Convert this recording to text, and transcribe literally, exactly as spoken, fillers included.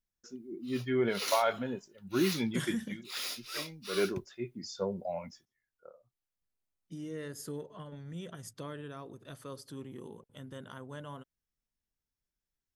you do it in five minutes. In Reason, you could do anything, but it'll take you so long to do stuff. Yeah, so um me, I started out with F L Studio and then I went on